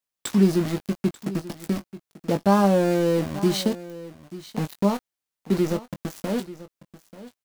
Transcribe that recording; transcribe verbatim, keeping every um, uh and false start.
tous les objectifs que tous les objectifs. Il n'y a pas euh, d'échec en soi, que des apprentissages, des apprentissages.